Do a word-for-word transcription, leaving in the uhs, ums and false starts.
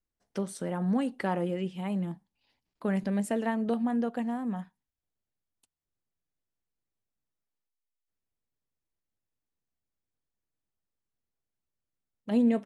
Toso era muy caro. Yo dije, ay no, con esto me saldrán dos mandocas nada más. Ay no,